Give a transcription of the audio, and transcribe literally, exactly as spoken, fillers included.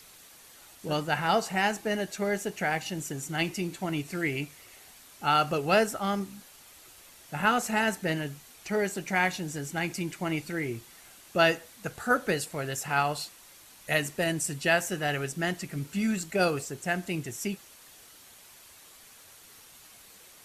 Well, the house has been a tourist attraction since nineteen twenty-three, uh, but was on, the house has been a tourist attraction since nineteen twenty-three, but the purpose for this house has been suggested that it was meant to confuse ghosts attempting to seek